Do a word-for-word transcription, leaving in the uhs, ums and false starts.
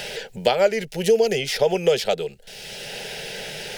বাঙালির পুজো মানেই সমন্বয় সাধন।